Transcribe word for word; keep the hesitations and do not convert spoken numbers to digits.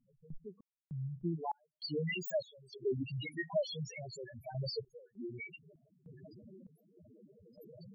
Do live Q and A sessions where you can get your questions answered and find the support you need.